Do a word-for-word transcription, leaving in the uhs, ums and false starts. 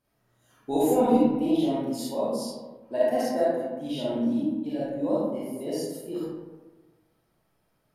Au fond d'une pigeon discourse, la cascade du pigeon lit est la plus haute des festes firent.